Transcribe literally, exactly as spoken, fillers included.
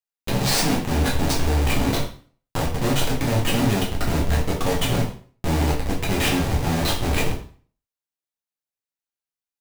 Sequence convention. Approach the connection used between agriculture and the electrification of the Nova Scotia.